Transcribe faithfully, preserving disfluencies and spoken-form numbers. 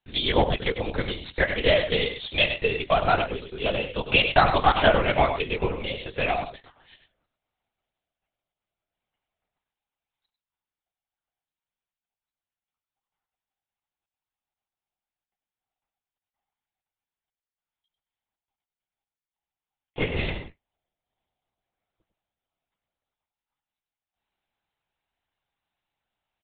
Io, perché comunque mi dispiacerebbe smettere di parlare questo dialetto, che intanto facciano le molte di bolognese serate.